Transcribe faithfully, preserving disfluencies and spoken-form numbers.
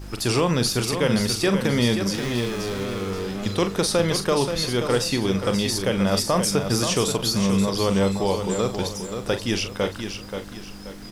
Протяженные, с вертикальными стенками, где не только сами скалы по себе красивые, но там есть скальные останцы, из-за чего, собственно, назвали Аку-Аку, да, то есть такие же, как